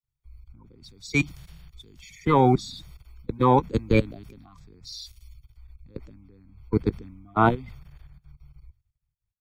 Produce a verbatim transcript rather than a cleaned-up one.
Okay, so see, so it shows the note, and then I can access it and then put it in my